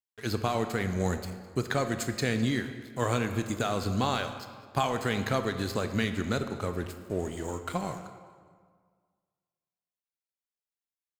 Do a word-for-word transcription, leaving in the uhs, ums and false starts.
is a powertrain warranty with coverage for ten years or one hundred fifty thousand miles. Powertrain coverage is like major medical coverage for your car.